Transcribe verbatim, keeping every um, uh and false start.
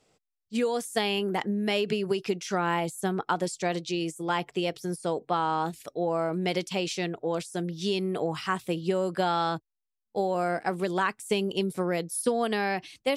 you're saying that maybe we could try some other strategies like the Epsom salt bath or meditation or some yin or hatha yoga or a relaxing infrared sauna. There